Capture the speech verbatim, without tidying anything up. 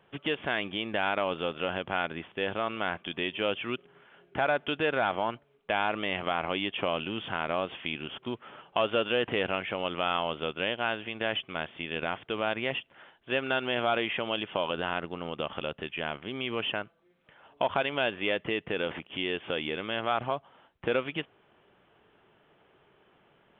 بزرگ سنگین در آزادراه پردیس تهران محدوده جاجرود، تردد روان در محورهای چالوس، هراز، فیروزکوه، آزادراه تهران شمال و آزادراه قزوین دشت مسیر رفت و برگشت. ضمناً محورهای شمالی فاقد هر گونه مداخلات جوی می باشند. آخرین وضعیت ترافیکی سایر محورها، ترافیک